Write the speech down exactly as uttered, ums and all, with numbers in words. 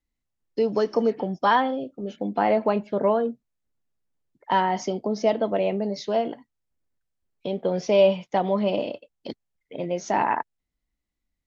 Entonces voy con mi compadre, con mi compadre Juancho Roy, a hacer un concierto por allá en Venezuela. Entonces estamos eh, en esa,